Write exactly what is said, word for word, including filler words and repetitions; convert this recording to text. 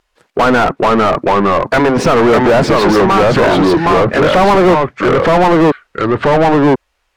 Why not? Why not? Why not? I mean, it's not a real death. It's not a real death. And if I want to go, and if I want to go, and if I want to go.